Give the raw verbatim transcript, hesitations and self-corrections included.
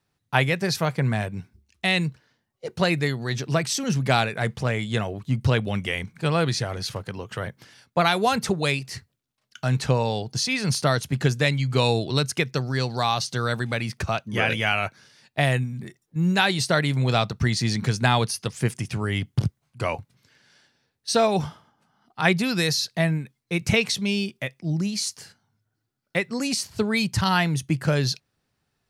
I get this fucking Madden, and it played the original. Like, as soon as we got it, I play, you know, you play one game. Let me see how this fucking looks, right? But I want to wait until the season starts, because then you go, let's get the real roster, everybody's cut, yada, right. yada. And now you start even without the preseason, because now it's the fifty-three, go. So I do this, and it takes me at least, at least three times, because